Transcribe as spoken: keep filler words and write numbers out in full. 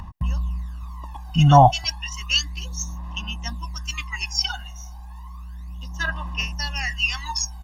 Y no. No tiene precedentes y ni tampoco tiene proyecciones. Es algo que estaba, digamos,